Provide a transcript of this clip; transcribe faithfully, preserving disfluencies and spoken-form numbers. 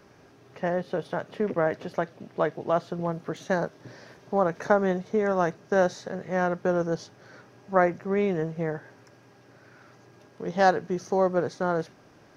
Okay, so it's not too bright, just like, like less than one percent. I want to come in here like this and add a bit of this bright green in here. We had it before, but it's not as